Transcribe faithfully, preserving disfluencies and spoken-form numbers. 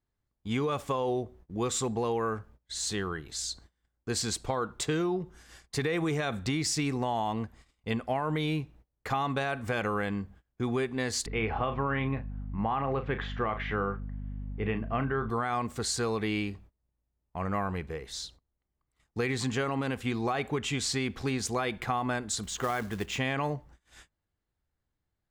U F O Whistleblower Series. This is part two. Today we have D C Long, an Army combat veteran who witnessed a hovering monolithic structure in an underground facility on an Army base. Ladies and gentlemen, if you like what you see, please like, comment, and subscribe to the channel.